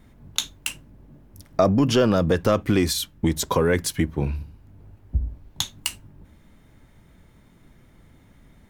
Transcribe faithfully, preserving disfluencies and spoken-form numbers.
Abuja na better place with correct people.